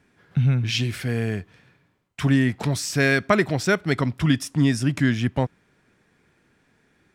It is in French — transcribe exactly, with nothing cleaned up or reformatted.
Mm-hmm. J'ai fait tous les concepts, pas les concepts, mais comme tous les petites niaiseries que j'ai pensé.